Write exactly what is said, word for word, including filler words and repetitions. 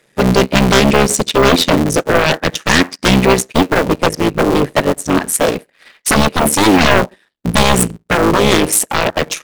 in, in dangerous situations or attract dangerous people because we believe that it's not safe. So you can see how these beliefs are attracted